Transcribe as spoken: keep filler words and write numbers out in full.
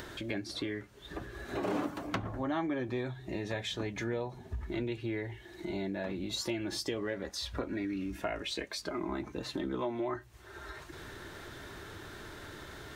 against your. What I'm gonna do is actually drill into here and uh, use stainless steel rivets. Put maybe five or six down like this, maybe a little more.